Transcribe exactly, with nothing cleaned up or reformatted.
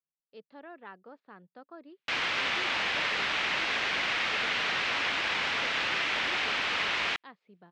ଏଥର ରାଗ ଶାନ୍ତ କରି ଆସିବା।